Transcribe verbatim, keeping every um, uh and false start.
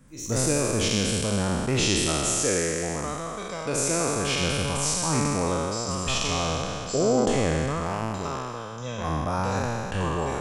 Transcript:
The selfishness of an ambitious and silly woman, the selfishness of a spiteful and selfish child, all tend from bad to worse.